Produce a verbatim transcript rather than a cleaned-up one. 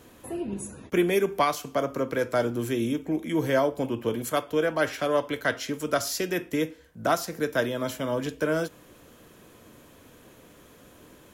serviço. Primeiro passo para o proprietário do veículo e o real condutor infrator é baixar o aplicativo da C D T, da Secretaria Nacional de Trânsito,